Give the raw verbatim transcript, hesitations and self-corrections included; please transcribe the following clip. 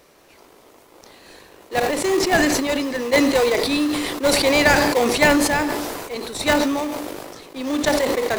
La presencia del señor Intendente hoy aquí nos genera confianza, entusiasmo y muchas expectativas.